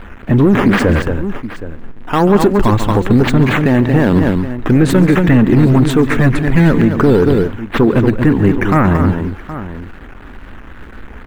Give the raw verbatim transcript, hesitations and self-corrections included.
And Lucy said, "How was it possible to misunderstand him, to misunderstand anyone so transparently good, so evidently kind?"